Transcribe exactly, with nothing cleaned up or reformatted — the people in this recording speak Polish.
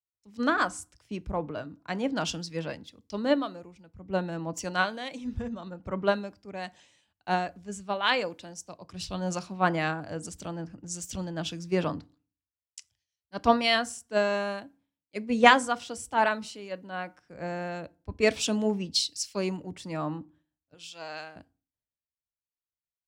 w nas tkwi problem, a nie w naszym zwierzęciu. To my mamy różne problemy emocjonalne i my mamy problemy, które wyzwalają często określone zachowania ze strony, ze strony naszych zwierząt. Natomiast jakby ja zawsze staram się jednak po pierwsze mówić swoim uczniom, że